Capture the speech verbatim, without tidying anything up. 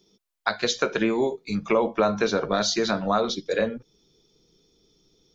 Aquesta tribu inclou plantes herbàcies anuals i perennes.